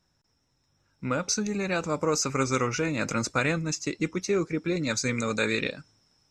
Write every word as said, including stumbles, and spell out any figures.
Мы обсудили ряд вопросов разоружения, транспарентности и путей укрепления взаимного доверия.